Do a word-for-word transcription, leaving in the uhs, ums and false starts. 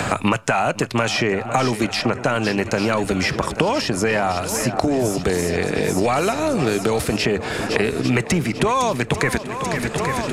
מתת, את מה שאלוביץ' נתן לנתניהו ומשפחתו, שזה הסיקור בוואלה, באופן שמטיב איתו ותוקף את